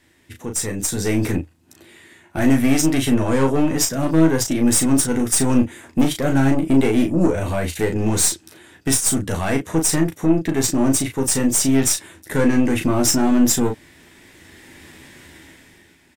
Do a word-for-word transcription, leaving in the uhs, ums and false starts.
Prozent zu senken. Eine wesentliche Neuerung ist aber, dass die Emissionsreduktion nicht allein in der E U erreicht werden muss. Bis zu drei Prozentpunkte des neunzig Prozent Ziels können durch Maßnahmen zur